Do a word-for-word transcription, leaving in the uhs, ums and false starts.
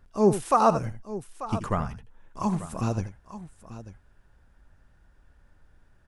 "Oh, Father!" he cried. "Oh, Father! Oh, Father!"